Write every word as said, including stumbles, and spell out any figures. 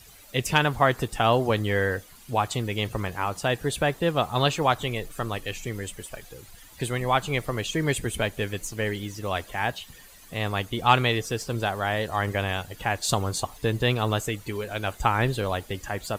it's kind of hard to tell when you're watching the game from an outside perspective, uh, unless you're watching it from like a streamer's perspective. Because when you're watching it from a streamer's perspective, it's very easy to like catch, and like the automated systems at Riot aren't gonna catch someone soft inting unless they do it enough times or like they type something